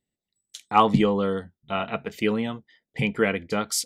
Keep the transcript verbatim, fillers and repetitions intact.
alveolar uh, epithelium, pancreatic ducts,